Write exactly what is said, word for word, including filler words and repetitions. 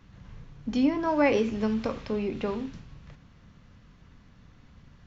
do you know where is Lengkok Tujoh